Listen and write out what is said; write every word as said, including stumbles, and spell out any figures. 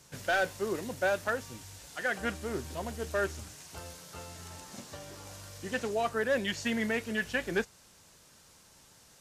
It's bad food. I'm a bad person. I got good food, so I'm a good person. You get to walk right in. You see me making your chicken. This